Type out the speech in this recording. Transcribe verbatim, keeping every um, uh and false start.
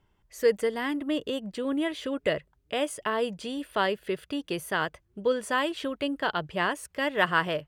Switzerland में एक junior shooter S I ji five fifty के साथ बुल्सआई शूटिंग का अभ्यास कर रहा है।